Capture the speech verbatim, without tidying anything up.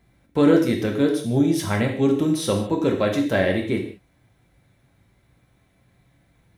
परत येतकच मुईझ हाणें परतून संप करपाची तयारी केली.